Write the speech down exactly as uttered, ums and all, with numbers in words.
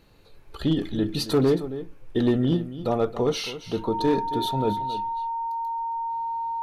prit les pistolets et les mit dans la poche de côté de son habit.